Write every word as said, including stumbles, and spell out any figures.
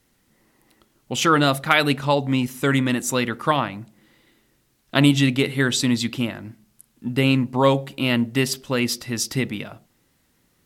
Well, sure enough, Kylie called me thirty minutes later crying. I need you to get here as soon as you can. Dane broke and displaced his tibia.